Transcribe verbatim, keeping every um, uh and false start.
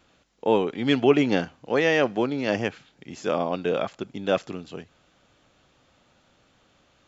oh you mean bowling ah oh ya ya bowling I have it's uh on the after in the afternoon sorry